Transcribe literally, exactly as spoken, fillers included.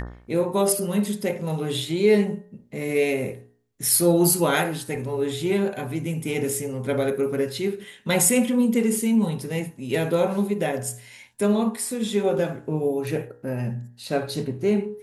Eu gosto muito de tecnologia, é, sou usuário de tecnologia a vida inteira, assim, no trabalho corporativo, mas sempre me interessei muito, né? E adoro novidades. Então, logo que surgiu a da- o G- é, ChatGPT,